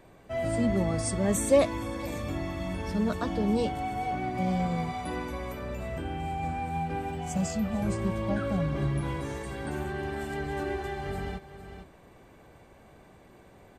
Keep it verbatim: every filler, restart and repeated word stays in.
水分を吸わせ、その後に、えー、写真法をしていきたいと思います。